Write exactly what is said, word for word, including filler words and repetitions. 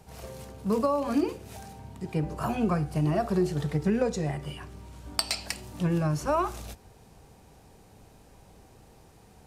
무거운 이렇게 무거운 거 있잖아요. 그런 식으로 이렇게 눌러줘야 돼요. 눌러서